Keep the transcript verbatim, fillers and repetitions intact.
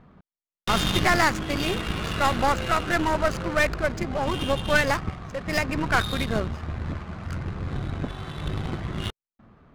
Hospital आसती तो bus stop रे मो बस को वेट कर बहुत भोक है से लगी मु काकुड़ी खाऊँ।